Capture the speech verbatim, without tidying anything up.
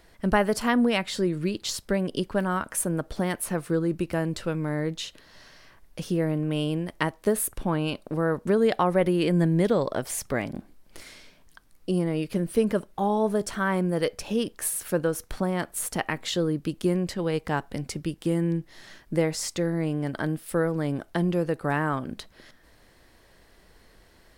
And by the time we actually reach spring equinox and the plants have really begun to emerge here in Maine, at this point, we're really already in the middle of spring. You know, you can think of all the time that it takes for those plants to actually begin to wake up and to begin their stirring and unfurling under the ground.